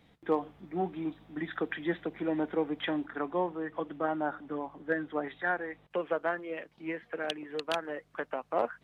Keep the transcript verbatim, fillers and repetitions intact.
To długi, blisko trzydziestokilometrowy ciąg drogowy od Banach do węzła Zdziary. To zadanie jest realizowane w etapach.